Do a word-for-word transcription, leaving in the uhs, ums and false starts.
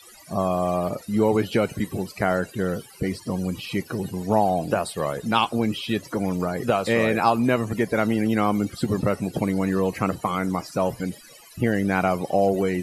uh, you always judge people's character based on when shit goes wrong. That's right. Not when shit's going right. That's and right. And I'll never forget that. I mean, you know, I'm a super impressionable twenty-one-year-old trying to find myself, and hearing that, I've always